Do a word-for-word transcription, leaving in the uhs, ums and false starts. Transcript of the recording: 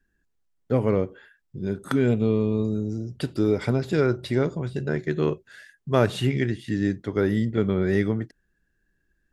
だから、く、あの、ちょっと話は違うかもしれないけど、まあ、シングリッシュとかインドの英語みたい